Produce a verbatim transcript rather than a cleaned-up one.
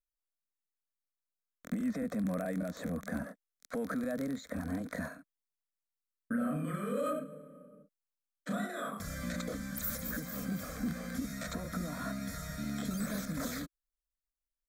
見せてもらいましょうか。僕が出るしかないか。ランブルファイナー。僕は君たちの